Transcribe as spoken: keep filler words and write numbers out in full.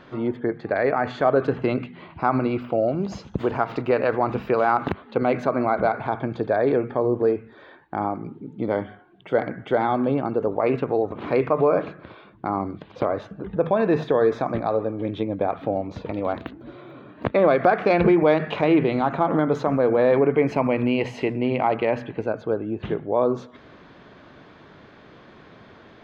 the youth group today, I shudder to think how many forms we'd have to get everyone to fill out to make something like that happen today. It would probably, um, you know, dr- drown me under the weight of all the paperwork. Um, sorry, the point of this story is something other than whinging about forms anyway. Anyway, back then we went caving. I can't remember somewhere where. It would have been somewhere near Sydney, I guess, because that's where the youth group was.